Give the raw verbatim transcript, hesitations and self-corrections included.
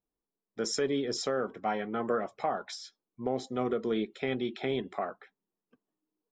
The city is served by a number of parks, most notably Candy Cane Park.